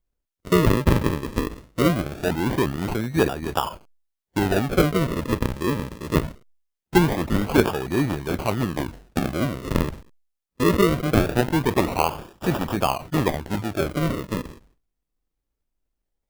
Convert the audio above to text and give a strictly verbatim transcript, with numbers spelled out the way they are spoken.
新闻控制的字，所以在留社名声越来越大。有人称政府是子午之政，正史之借口也引人看命令，比如五个字。刘备之所说这个被杀，是指这打入扰之之后公德字。